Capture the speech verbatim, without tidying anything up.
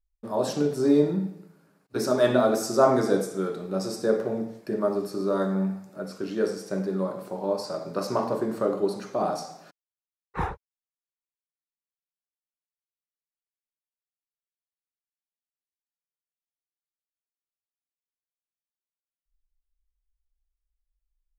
Ausschnitt sehen, bis am Ende alles zusammengesetzt wird. Und das ist der Punkt, den man sozusagen als Regieassistent den Leuten voraus hat. Und das macht auf jeden Fall großen Spaß.